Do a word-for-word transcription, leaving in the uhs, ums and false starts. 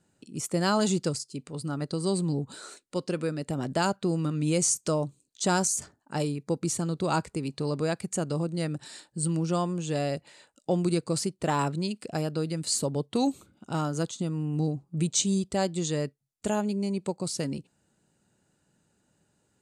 isté náležitosti, poznáme to zo zmluv. Potrebujeme tam mať dátum, miesto, čas, aj popísanú tú aktivitu, lebo ja keď sa dohodnem s mužom, že on bude kosiť trávnik a ja dojdem v sobotu a začnem mu vyčítať, že trávnik není pokosený.